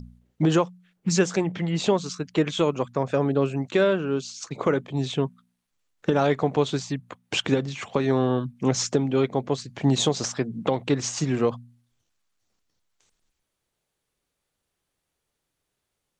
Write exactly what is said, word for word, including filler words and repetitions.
Mais genre, si ça serait une punition, ce serait de quelle sorte? Genre, t'es enfermé dans une cage, euh, ce serait quoi la punition? Et la récompense aussi, p- parce qu'il a dit, je croyais en un système de récompense et de punition, ça serait dans quel style, genre?